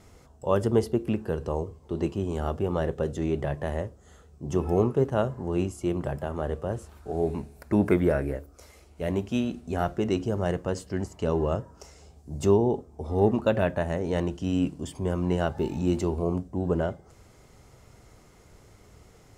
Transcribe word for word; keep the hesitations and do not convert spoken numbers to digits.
और जब मैं इस पर क्लिक करता हूँ तो देखिए यहाँ भी हमारे पास जो ये डाटा है जो होम पे था वही सेम डाटा हमारे पास होम टू पे भी आ गया। यानी कि यहाँ पे देखिए हमारे पास स्टूडेंट्स क्या हुआ, जो होम का डाटा है यानी कि उसमें हमने यहाँ पे ये जो होम टू बना